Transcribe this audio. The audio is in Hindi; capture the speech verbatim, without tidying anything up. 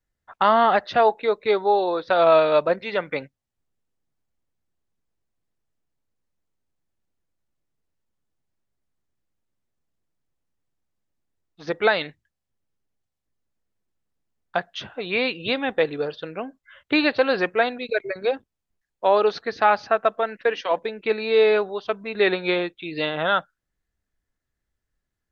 हाँ अच्छा, ओके ओके, वो बंजी जंपिंग। जिपलाइन। अच्छा, ये ये मैं पहली बार सुन रहा हूँ। ठीक है, चलो जिपलाइन भी कर लेंगे। और उसके साथ साथ अपन फिर शॉपिंग के लिए वो सब भी ले लेंगे चीजें, है ना।